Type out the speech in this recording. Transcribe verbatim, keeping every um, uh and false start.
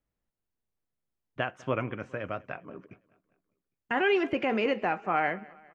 That's what I'm going to say about that movie. I don't even think I made it that far.